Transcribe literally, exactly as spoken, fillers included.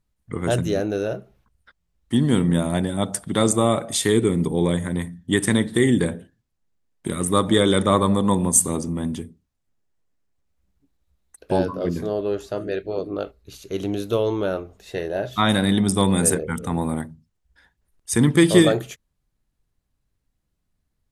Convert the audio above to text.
Hadi Profesyonel. ya, neden? Bilmiyorum ya, hani artık biraz daha şeye döndü olay, hani yetenek değil de biraz daha bir yerlerde adamların olması lazım bence. Evet, Futbolda öyle. aslında o doğuştan beri bu onlar hiç elimizde olmayan şeyler. Aynen, elimizde olmayan Ee, sebepler tam olarak. Senin ama ben peki küçük